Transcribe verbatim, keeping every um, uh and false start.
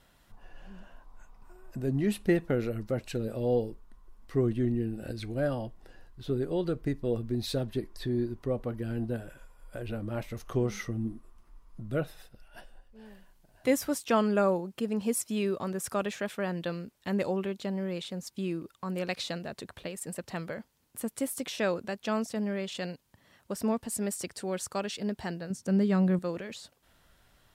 The newspapers are virtually all pro-union as well, so the older people have been subject to the propaganda as a matter of course from birth. This was John Lowe giving his view on the Scottish referendum and the older generation's view on the election that took place in September. Statistics show that John's generation was more pessimistic towards Scottish independence than the younger voters.